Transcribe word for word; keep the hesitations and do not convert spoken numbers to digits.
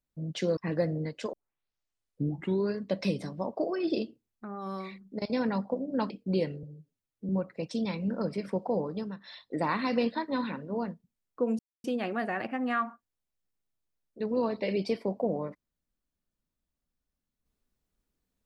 trường à, gần chỗ Ủa, tập thể giáo võ cũ ấy chị. Ờ. Đấy, nhưng mà nó cũng nó điểm một cái chi nhánh ở trên phố cổ, nhưng mà giá hai bên khác nhau hẳn luôn. Cùng chi nhánh mà giá lại khác nhau. Đúng rồi, tại vì trên phố cổ